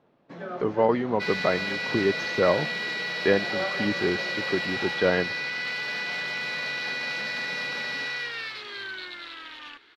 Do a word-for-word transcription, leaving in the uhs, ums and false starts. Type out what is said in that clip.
The volume of the binucleate cell then increases to produce a giant